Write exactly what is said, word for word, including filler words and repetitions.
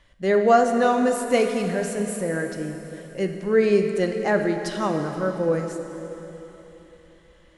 There was no mistaking her sincerity. It breathed in every tone of her voice.